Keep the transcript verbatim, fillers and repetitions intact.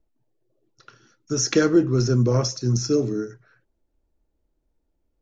The scabbard was embossed in silver.